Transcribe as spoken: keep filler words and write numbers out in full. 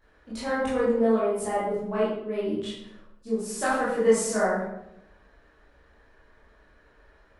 He turned toward the miller and said with white rage, "You'll suffer for this, sir."